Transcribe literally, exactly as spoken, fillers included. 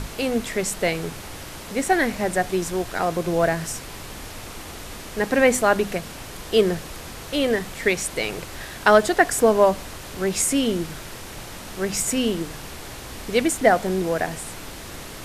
Interesting. Kde sa nachádza prízvuk alebo dôraz? Na prvej slabike. In. Interesting. Ale čo tak slovo receive? Receive. Kde by si dal ten dôraz?